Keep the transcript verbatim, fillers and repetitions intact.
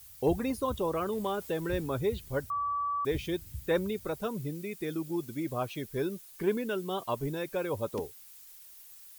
ઓગણીસસો ચોરાણુંમાં તેમણે મહેશ ભટ્ટ નિર્દેશિત તેમની પ્રથમ હિન્દી તેલુગુ દ્વિભાષી ફિલ્મ ક્રિમિનલમાં અભિનય કર્યો હતો.